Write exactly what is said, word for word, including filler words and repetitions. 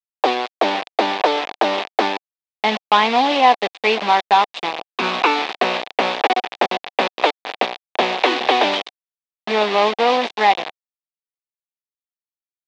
And finally, at the trademark option, your logo is ready.